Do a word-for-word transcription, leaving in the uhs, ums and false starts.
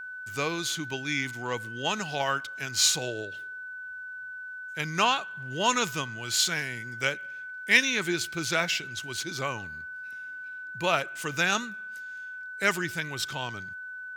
those who believed were of one heart and soul. And not one of them was saying that any of his possessions was his own. But for them, everything was common.